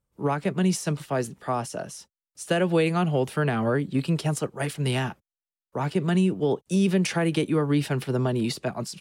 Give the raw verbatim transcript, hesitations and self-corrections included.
Rocket Money simplifies the process. Instead of waiting on hold for an hour, you can cancel it right from the app. Rocket Money will even try to get you a refund for the money you spent on